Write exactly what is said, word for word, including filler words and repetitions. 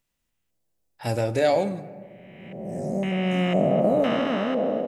هتاخديها عم.